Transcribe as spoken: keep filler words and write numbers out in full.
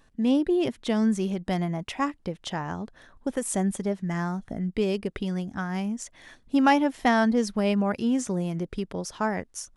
Maybe if Jonesy had been an attractive child, with a sensitive mouth and big, appealing eyes, he might have found his way more easily into people's hearts.